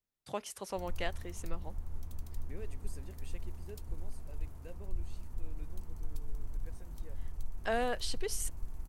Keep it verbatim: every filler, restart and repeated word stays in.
trois qui se transforme en quatre et c'est marrant. Mais ouais, du coup, ça veut dire que chaque épisode commence avec d'abord le chiffre, le nombre de, de personnes qu'il y a. Euh, je sais plus si